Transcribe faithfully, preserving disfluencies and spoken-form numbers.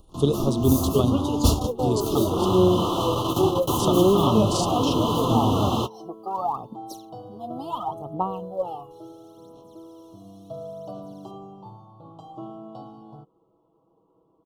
Philip has been explained that he is killed. It's such calmness that should come. ยังไม่ออกจากบ้านด้วย